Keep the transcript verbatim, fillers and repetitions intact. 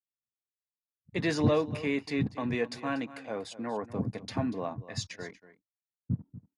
It is located on the Atlantic coast north of Katumbala Estuary.